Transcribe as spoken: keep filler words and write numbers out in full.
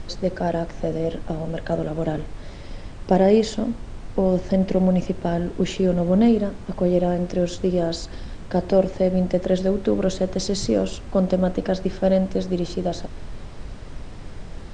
de cara a acceder ao mercado laboral. Para iso, o Centro Municipal Uxío Novoneira acollerá entre os días catorce e vinte e tres de outubro sete sesións con temáticas diferentes dirixidas a